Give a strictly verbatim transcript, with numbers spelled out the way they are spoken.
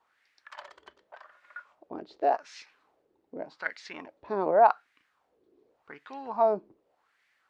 Watch this. We're going to start seeing it power up. Pretty cool, huh?